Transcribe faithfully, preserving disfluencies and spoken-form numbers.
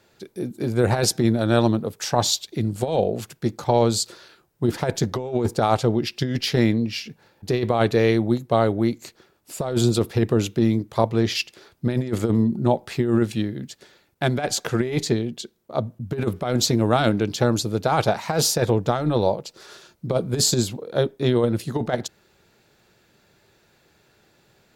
it, it, there has been an element of trust involved because we've had to go with data which do change day by day, week by week, thousands of papers being published, many of them not peer-reviewed. And that's created a bit of bouncing around in terms of the data. It has settled down a lot, but this is, uh, you know, and if you go back to